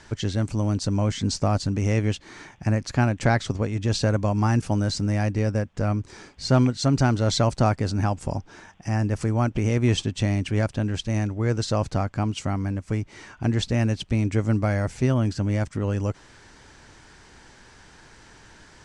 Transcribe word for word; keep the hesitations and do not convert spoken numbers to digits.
which is influence, emotions, thoughts, and behaviors. And it kind of tracks with what you just said about mindfulness and the idea that um, some sometimes our self-talk isn't helpful. And if we want behaviors to change, we have to understand where the self-talk comes from. And if we understand it's being driven by our feelings, then we have to really look